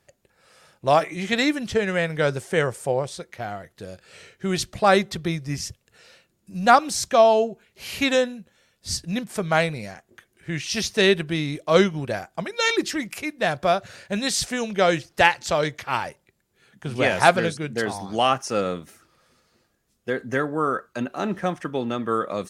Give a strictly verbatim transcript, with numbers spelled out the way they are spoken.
Like, you could even turn around and go the Farrah Fawcett character, who is played to be this numbskull, hidden nymphomaniac who's just there to be ogled at. I mean, they literally kidnap her, and this film goes, that's okay, because we're yes, having a good time. There's lots of... There, there were an uncomfortable number of